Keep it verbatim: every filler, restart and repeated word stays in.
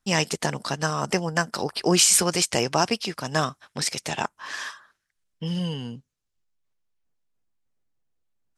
焼いてたのかな。でもなんかおき、美味しそうでしたよ。バーベキューかなもしかしたら。うん。